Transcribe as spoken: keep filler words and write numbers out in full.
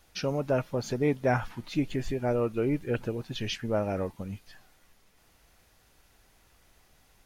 شما در فاصله ده فوتی کسی قرار دارید ارتباط چشمی برقرار کنید.